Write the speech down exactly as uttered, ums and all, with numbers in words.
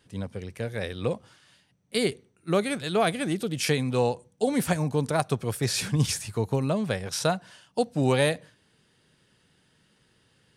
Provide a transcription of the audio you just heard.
per il carrello, e lo, aggred- lo ha aggredito dicendo: o mi fai un contratto professionistico con l'Anversa, oppure